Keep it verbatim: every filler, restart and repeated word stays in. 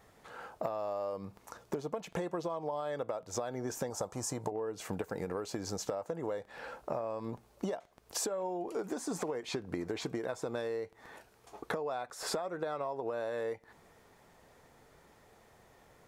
Um, there's a bunch of papers online about designing these things on P C boards from different universities and stuff. Anyway, um, yeah, so this is the way it should be. There should be an S M A coax, solder down all the way,